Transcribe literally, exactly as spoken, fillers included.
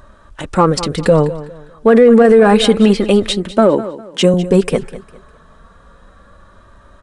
I promised him to go, wondering whether I should meet an ancient beau, Joe Bacon.